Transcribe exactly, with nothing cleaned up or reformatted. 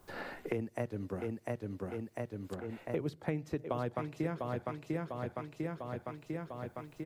in Edinburgh, in Edinburgh, in Edinburgh. It was painted by Bacchiach, by Bacchiach, by Bacchiach, by Bacchiach, by Bacchiach.